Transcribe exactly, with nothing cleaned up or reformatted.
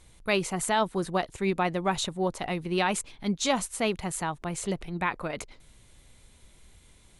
Grace herself was wet through by the rush of water over the ice and just saved herself by slipping backward.